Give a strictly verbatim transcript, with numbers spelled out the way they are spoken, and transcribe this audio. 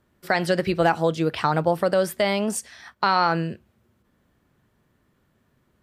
Friends are the people that hold you accountable for those things. Um,